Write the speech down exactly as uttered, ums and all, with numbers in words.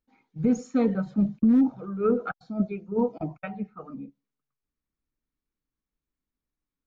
décède à son tour le à San Diego en Californie.